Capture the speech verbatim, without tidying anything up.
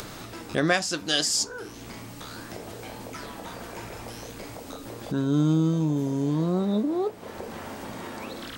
Your massiveness. Mm-hmm.